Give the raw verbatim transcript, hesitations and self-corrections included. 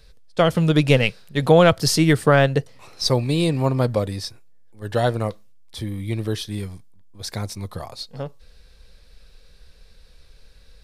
Start from the beginning. You're going up to see your friend. So me and one of my buddies, we're driving up to University of Wisconsin La Crosse. Uh-huh.